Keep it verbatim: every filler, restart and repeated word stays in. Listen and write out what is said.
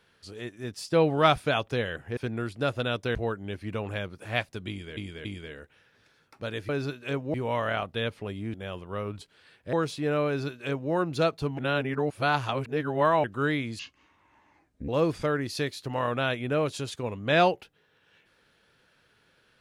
It, it's still rough out there. If, and there's nothing out there important if you don't have have to be there. Be there. Be there. But if as it, it, you are out, definitely use now the roads. And of course, you know, as it, it warms up to ninety-five degrees, low thirty-six tomorrow night, you know it's just going to melt.